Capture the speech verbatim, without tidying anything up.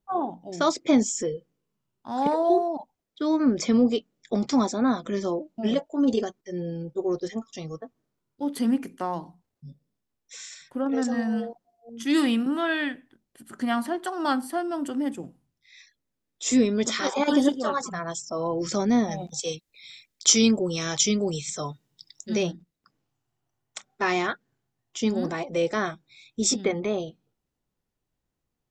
어, 어, 서스펜스. 그리고 어, 좀 제목이 엉뚱하잖아. 그래서 어, 블랙 코미디 같은 쪽으로도 생각 중이거든. 어, 재밌겠다. 그래서 그러면은 주요 인물 그냥 설정만 설명 좀 해줘. 주요 인물 어떤, 어떤 자세하게 식으로 할 설정하진 거야? 않았어. 우선은 어, 이제 주인공이야. 주인공이 있어. 근데 응, 나야. 주인공 응, 나, 내가 응, 이십 대인데